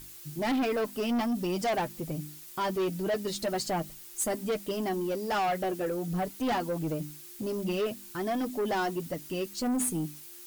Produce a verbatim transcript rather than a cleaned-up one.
ದಿನ ಹೇಳೋಕೆ ನಂಗ್ ಬೇಜಾರಾಗ್ತಿದೆ, ಆದ್ರೆ ದುರದೃಷ್ಟವಶಾತ್ ಸದ್ಯಕ್ಕೆ ನಮ್ ಎಲ್ಲ ಆರ್ಡರ್ಗಳು ಭರ್ತಿ ಆಗೋಗಿವೆ. ನಿಮ್ಗೆ ಅನನುಕೂಲ ಆಗಿದ್ದಕ್ಕೆ ಕ್ಷಮಿಸಿ.